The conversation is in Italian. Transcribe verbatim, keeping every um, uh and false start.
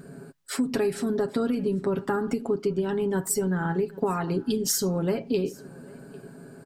Fu tra i fondatori di importanti quotidiani nazionali quali "Il Sole" e